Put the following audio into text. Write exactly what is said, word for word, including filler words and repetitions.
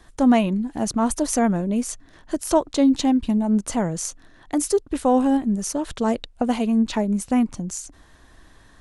Domain, as master of ceremonies, had stalked Jane Champion on the terrace, and stood before her in the soft light of the hanging Chinese lanterns.